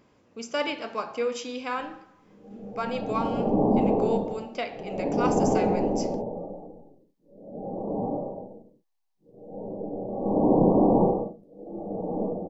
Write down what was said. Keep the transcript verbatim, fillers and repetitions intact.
We studied about Teo Chee Hean, Bani Buang and Goh Boon Teck in the class assignment.